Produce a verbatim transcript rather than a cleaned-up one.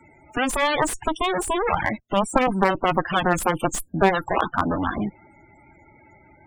These are as picky as you are. They serve both avocados like it's their guac on the line.